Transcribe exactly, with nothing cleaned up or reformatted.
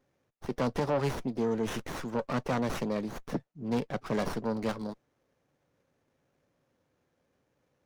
C'est un terrorisme idéologique souvent internationaliste, né après la Seconde Guerre mondiale.